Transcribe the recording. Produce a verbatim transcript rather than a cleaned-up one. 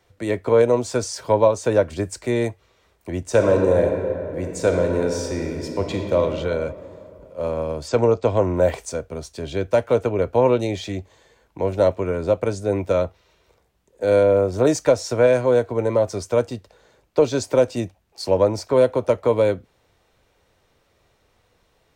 jako jenom se schoval se jak vždycky, víceméně, víceméně si spočítal, že uh, se mu do toho nechce prostě, že takhle to bude pohodlnější, možná půjde za prezidenta. Uh, z hlediska svého jakoby nemá co ztratit. To, že ztratí Slovensko jako takové,